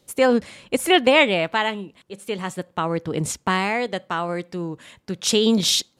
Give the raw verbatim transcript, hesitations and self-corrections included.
still it's still there eh. Parang it still has that power to inspire, that power to to change